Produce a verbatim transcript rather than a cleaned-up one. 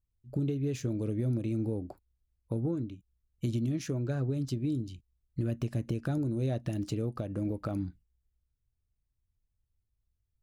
kukunda ebyeshongoro by'omuringo ogu. Obundi egi niyo nshonga ahabw'enki bingi nibateekateeka ngu niwe yatandikireho Kadongo kamwe.